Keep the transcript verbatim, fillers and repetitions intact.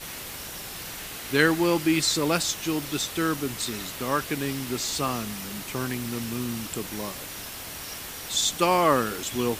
There will be celestial disturbances darkening the sun and turning the moon to blood. Stars will